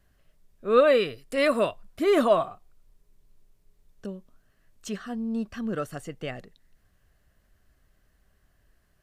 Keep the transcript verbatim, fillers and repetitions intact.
おい、定法、定法と、千半にたむろさせてある。